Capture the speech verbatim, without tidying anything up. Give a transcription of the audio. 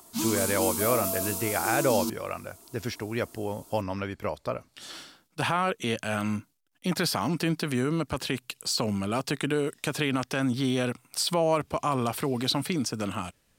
tror jag det är avgörande, eller det är det avgörande. Det förstod jag på honom när vi pratade. Det här är en intressant intervju med Patrik Sommerla. Tycker du, Katrin, att den ger svar på alla frågor som finns i den här?